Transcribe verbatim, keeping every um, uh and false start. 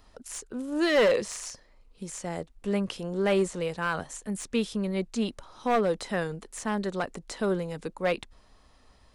"What's this?" he said, blinking lazily at Alice, and speaking in a deep, hollow tone that sounded like the tolling of a great